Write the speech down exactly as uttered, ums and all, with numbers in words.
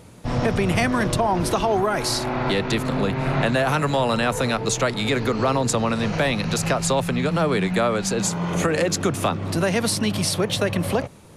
have been hammer and tongs the whole race. Yeah, definitely. And that hundred mile an hour thing up the straight, you get a good run on someone and then bang, it just cuts off and you've got nowhere to go. It's, it's, pretty, it's good fun. Do they have a sneaky switch they can flick?